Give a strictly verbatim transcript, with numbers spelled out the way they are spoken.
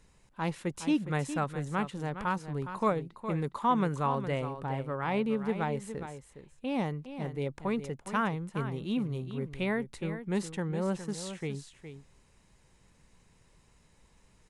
I fatigued myself as much as I possibly could in the commons all day by a variety of devices, and at the appointed time in the evening repaired to Mister Millis's street.